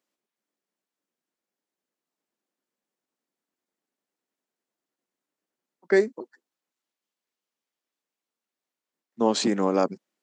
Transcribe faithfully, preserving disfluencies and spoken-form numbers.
Okey, okey. No, sí, no, la